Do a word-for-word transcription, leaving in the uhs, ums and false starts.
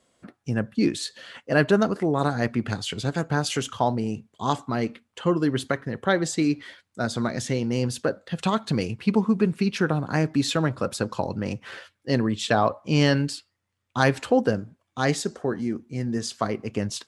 in abuse. And I've done that with a lot of I P pastors. I've had pastors call me off mic, totally respecting their privacy. Uh, so I'm not going to say names, but have talked to me. People who've been featured on I F B sermon clips have called me and reached out. And I've told them, I support you in this fight against